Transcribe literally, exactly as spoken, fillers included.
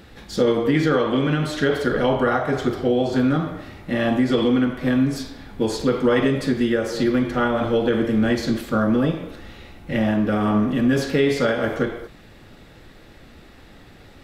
So these are aluminum strips, they're L brackets with holes in them, and these aluminum pins will slip right into the uh, ceiling tile and hold everything nice and firmly. And um, in this case I, I put